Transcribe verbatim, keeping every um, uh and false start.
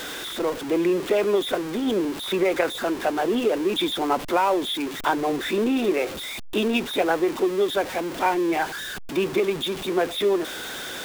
dell'interno Salvini si reca a Santa Maria, lì ci sono applausi a non finire, inizia la vergognosa campagna di delegittimazione